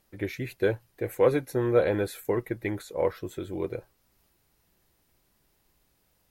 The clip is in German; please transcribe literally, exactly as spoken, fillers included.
Geschichte, der Vorsitzender eines Folketings-Ausschusses wurde.